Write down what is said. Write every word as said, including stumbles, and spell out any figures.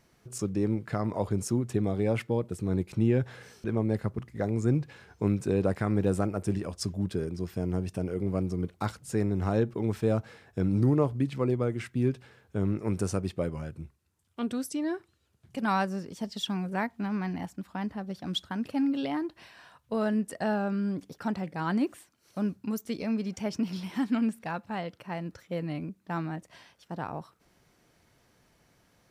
Zudem kam auch hinzu, Thema Reha-Sport, dass meine Knie immer mehr kaputt gegangen sind und äh, da kam mir der Sand natürlich auch zugute. Insofern habe ich dann irgendwann so mit achtzehn Komma fünf ungefähr ähm, nur noch Beachvolleyball gespielt ähm, und das habe ich beibehalten. Und du, Stine? Genau, also ich hatte schon gesagt, ne, meinen ersten Freund habe ich am Strand kennengelernt und ähm, ich konnte halt gar nichts. Und musste irgendwie die Technik lernen und es gab halt kein Training damals. Ich war da auch